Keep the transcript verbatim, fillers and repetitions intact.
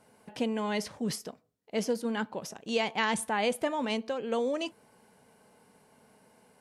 que no es justo. Eso es una cosa. Y hasta este momento, lo único